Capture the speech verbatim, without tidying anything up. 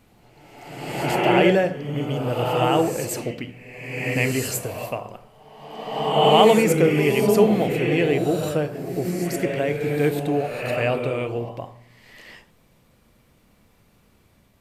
Ich teile mit meiner Frau ein Hobby, nämlich das Töpffahren. Normalerweise gehen wir im Sommer für mehrere Wochen auf ausgeprägte Töpftour quer durch Europa.